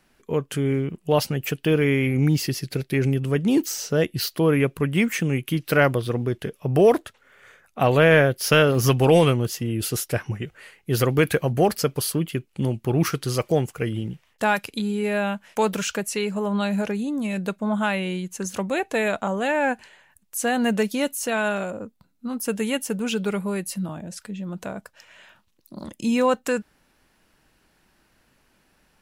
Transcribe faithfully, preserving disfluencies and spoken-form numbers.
От, власне, чотири місяці, три тижні, два дні – це історія про дівчину, якій треба зробити аборт, але це заборонено цією системою. І зробити аборт – це, по суті, ну, порушити закон в країні. Так, і подружка цієї головної героїні допомагає їй це зробити, але це не дається, ну, це дається дуже дорогою ціною, скажімо так. І от